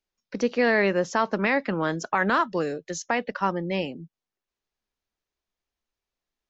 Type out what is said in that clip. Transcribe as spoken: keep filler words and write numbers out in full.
Particularly the South American ones are not blue despite the common name.